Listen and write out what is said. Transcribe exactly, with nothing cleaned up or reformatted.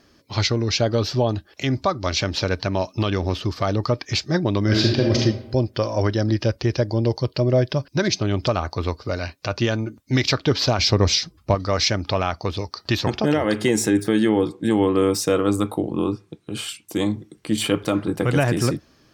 hasonlóság az van. Én Pakban sem szeretem a nagyon hosszú fájlokat, és megmondom őszintén, most így pont, ahogy említettétek, gondolkodtam rajta, nem is nagyon találkozok vele. Tehát ilyen, még csak több száz soros Pakgal sem találkozok. Ti szoktatok? Hát, rá vagy kényszerítve, hogy jól, jól szervezd a kódod, és ilyen kisebb templéteket készít.